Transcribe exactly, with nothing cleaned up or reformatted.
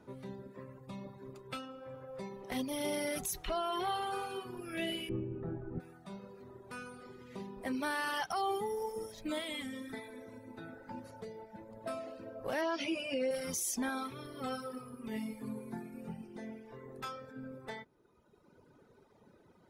and it's pouring, and my old man, well, he is snoring.